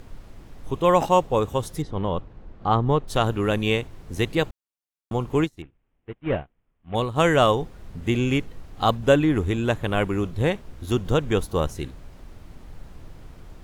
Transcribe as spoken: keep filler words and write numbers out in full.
সোতৰশ পঁয়ষষ্ঠি চনত আহমদ শ্বাহ দুৰাণীয়ে যেতিয়া আক্ৰমণ কৰিছিল, তেতিয়া মলহাৰ ৰাও দিল্লীত আব্দালী ৰোহিল্লা সেনাৰ বিৰুদ্ধে যুদ্ধত ব্যস্ত আছিল।